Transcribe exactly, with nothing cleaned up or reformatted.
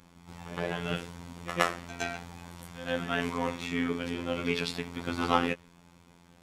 And, uh, and I'm going to leave the meter stick because there's only